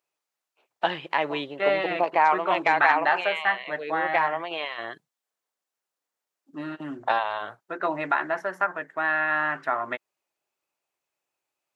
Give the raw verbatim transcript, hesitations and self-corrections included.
Ơi, i quy cũng cũng phải cao lắm, cao cao đã xuất sắc vượt qua cao lắm nghe. Ừ. À. Cuối cùng thì bạn đã xuất sắc vượt qua trò mình.